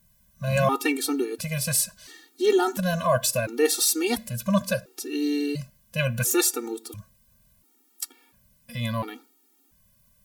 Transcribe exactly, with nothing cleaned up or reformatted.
Men jag tänker som du, jag tycker det är, gillar inte den artstylen. Det är så smetigt på något sätt i, det är väl Bethesda-motorn. Ingen aning.